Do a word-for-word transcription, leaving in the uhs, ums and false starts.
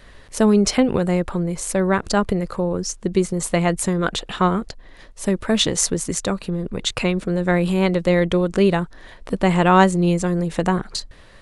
So intent were they upon this, so wrapped up in the cause, the business they had so much at heart, so precious was this document which came from the very hand of their adored leader, that they had eyes and ears only for that.